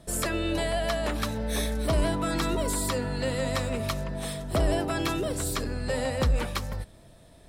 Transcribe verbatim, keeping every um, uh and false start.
Sen de he bana mesele, he bana mesele.